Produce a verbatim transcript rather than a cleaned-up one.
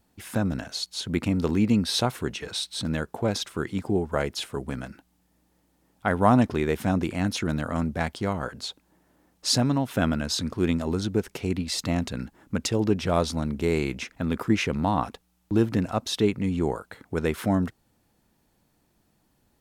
feminists who became the leading suffragists in their quest for equal rights for women. Ironically, they found the answer in their own backyards. Seminal feminists including Elizabeth Cady Stanton, Matilda Joslyn Gage, and Lucretia Mott lived in upstate New York, where they formed